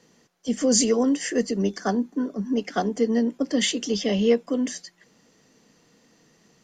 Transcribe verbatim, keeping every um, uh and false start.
Die Fusion führte Migranten und Migrantinnen unterschiedlicher Herkunft